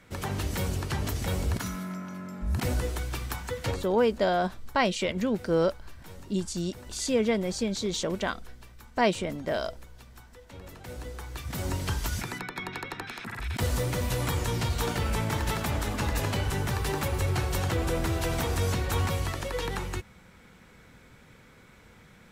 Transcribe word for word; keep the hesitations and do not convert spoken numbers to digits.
所谓的败选入阁，以及卸任的县市首长败选的